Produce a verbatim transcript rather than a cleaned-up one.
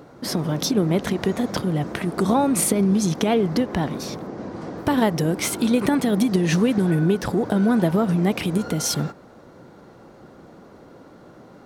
cent vingt kilomètres est peut-être la plus grande scène musicale de Paris. Paradoxe, il est interdit de jouer dans le métro à moins d'avoir une accréditation.